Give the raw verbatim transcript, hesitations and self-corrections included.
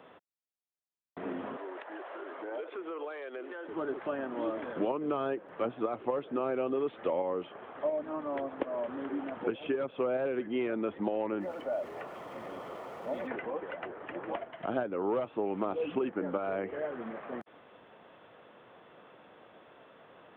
This is a landing. That's what his plan was. One night. This is our first night under the stars. Oh, no, no, no. Maybe not. The chefs are at it again this morning. I had to wrestle with my sleeping bag.